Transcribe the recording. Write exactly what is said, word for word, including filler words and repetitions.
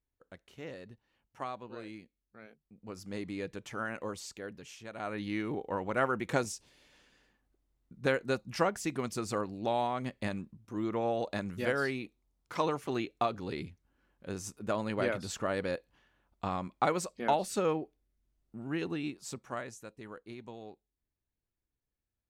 a kid probably right, right. was maybe a deterrent or scared the shit out of you or whatever, because the drug sequences are long and brutal and yes. very colorfully ugly is the only way yes. I can describe it. Um, I was yes. also really surprised that they were able